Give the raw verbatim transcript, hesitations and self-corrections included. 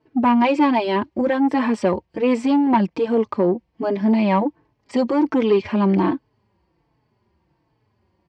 बाङाइ जानाया उरां जाहाजाव रेजें माल्टिहलखौ मोनहोनायाव जोबोर गोरलै खालामना